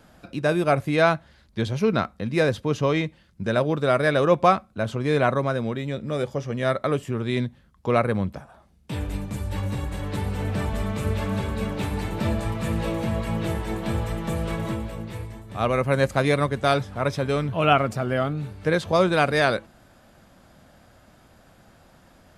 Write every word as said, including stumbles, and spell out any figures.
Y David García de Osasuna. El día después hoy del agur de la Real Europa, la solidez de la Roma de Mourinho no dejó soñar a los Churdín con la remontada. Álvaro Fernández Cadierno, ¿qué tal? Arrachaldeón. Hola, Arrachaldeón. Tres jugadores de la Real.